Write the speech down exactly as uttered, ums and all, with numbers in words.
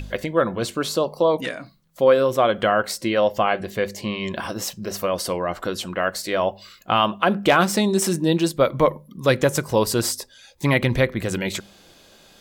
I think we're in Whisper Silk Cloak. Yeah. Foils out of Dark Steel, five to fifteen. Oh, this this foil's so rough because it's from Dark Steel. Um, I'm guessing this is ninjas, but but like that's the closest thing I can pick because it makes your